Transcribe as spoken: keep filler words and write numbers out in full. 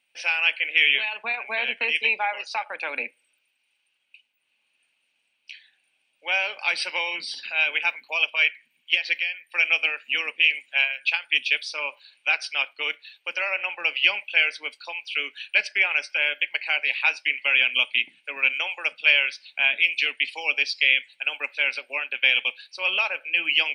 San, I can hear you. Well, where, where uh, does this leave Irish soccer, Tony? Well, I suppose uh, we haven't qualified yet again for another European uh, championship, so that's not good. But there are a number of young players who have come through. Let's be honest, uh, Mick McCarthy has been very unlucky. There were a number of players uh, injured before this game, a number of players that weren't available. So a lot of new young